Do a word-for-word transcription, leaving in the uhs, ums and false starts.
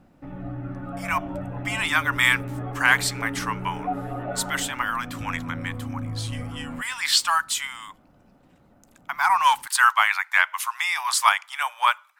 You know, being a younger man practicing my trombone, especially in my early twenties, my mid-twenties, you, you really start to... I mean, I don't know if it's everybody's like that, but for me it was like, you know what?